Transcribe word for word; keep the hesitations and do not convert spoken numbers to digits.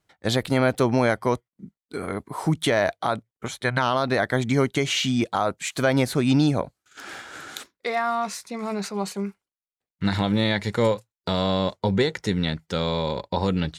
řekněme tomu, jako chutě a prostě nálady a každýho těší a štve něco jiného. Já s tímhle nesouhlasím. No hlavně jak jako uh, objektivně to ohodnotíš.